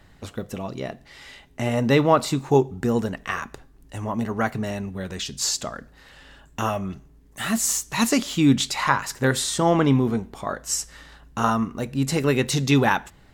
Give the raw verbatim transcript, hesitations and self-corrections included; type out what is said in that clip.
JavaScript at all yet. And they want to, quote, build an app and want me to recommend where they should start. Um, that's that's a huge task. There's so many moving parts. Um, like you take like a to-do app.